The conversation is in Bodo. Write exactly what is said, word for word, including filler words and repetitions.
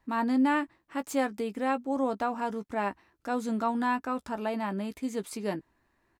मानोना हाथियार दैग्रा बर' दावहारूफ्रा गावजों गावना गावथारलायनानै थैजोबसिगोन.